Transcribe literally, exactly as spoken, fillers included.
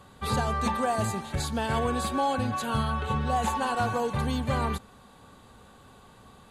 South the grass and smile when it's morning time. Last night I wrote three rhymes.